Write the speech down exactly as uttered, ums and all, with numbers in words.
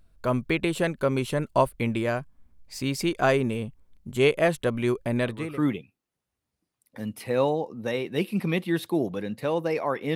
competition commission of India ਸੀ ਸੀ ਆਈ ਨੇ J S W energy recruiting until they they can commit to your school, but until they are in